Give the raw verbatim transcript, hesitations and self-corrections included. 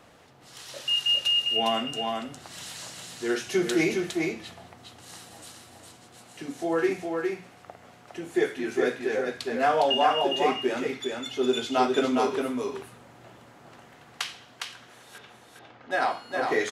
One, one. There's two There's feet. Two feet. two forty, forty. two fifty is right there. Right there. And now I'll lock, now the, I'll tape lock in, the tape in so that it's not so going to move. Now, now, okay.